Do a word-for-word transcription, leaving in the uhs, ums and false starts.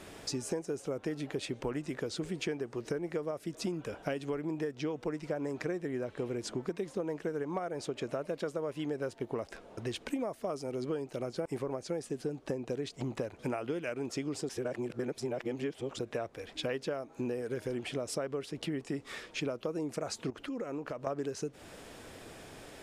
Existență strategică și politică suficient de puternică va fi țintă. Aici vorbim de geopolitica neîncrederii, dacă vreți. Cu cât există o neîncredere mare în societate, aceasta va fi imediat speculată. Deci prima fază în războiul internațional, informațiunea este să te întărești intern. În al doilea rând, sigur, să se să te aperi. Și aici ne referim și la cyber security și la toată infrastructura nu capabilă să